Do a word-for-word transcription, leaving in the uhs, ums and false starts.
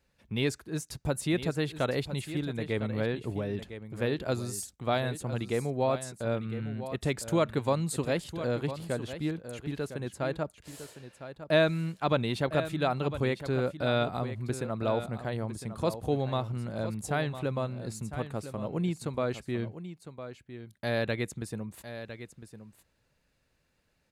Nee, es ist passiert nee, tatsächlich gerade echt nicht viel in der Gaming-Welt. Welt. Welt. Also es war ja jetzt nochmal die Game Awards. Ähm, It Takes Two hat gewonnen, zu Recht. Äh, richtig geiles Spiel. Spielt das, wenn ihr Zeit habt. Ähm, aber nee, ich habe gerade viele andere Projekte äh, ein bisschen am Laufen. Da kann ich auch ein bisschen Cross-Promo machen. Ähm, Zeilenflimmern ist ein Podcast von der Uni zum Beispiel. Äh, da geht es ein bisschen um...